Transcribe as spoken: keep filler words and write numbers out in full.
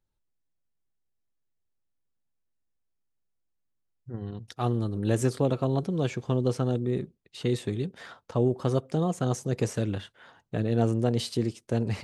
Hmm, anladım. Lezzet olarak anladım da şu konuda sana bir şey söyleyeyim. Tavuğu kasaptan alsan aslında keserler. Yani en azından işçilikten